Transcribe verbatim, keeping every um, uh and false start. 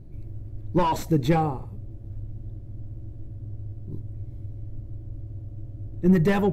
lost the job. And the devil